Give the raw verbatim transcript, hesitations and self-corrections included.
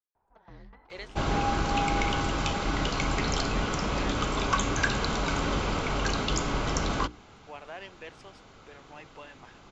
Eres la... Guardar en versos, pero no hay poema.